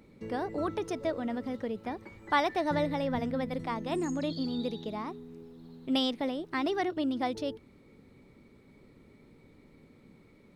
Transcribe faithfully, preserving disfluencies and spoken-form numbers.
ஊட்டச்சத்து உணவுகள் குறித்த பல தகவல்களை வழங்குவதற்காக நம்முடன் இணைந்திருக்கிறார். நேயர்களே, அனைவரும் இந்நிகழ்ச்சியை